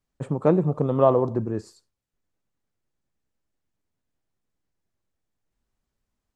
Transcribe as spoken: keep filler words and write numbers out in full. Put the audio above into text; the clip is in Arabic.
مش مكلف، ممكن نعمله على وورد بريس.